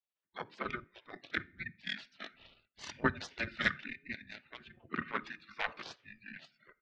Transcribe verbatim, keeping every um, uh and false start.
абсолютно конкретные действия сегодняшней энергии и необходимо прекратить завтрашние действия.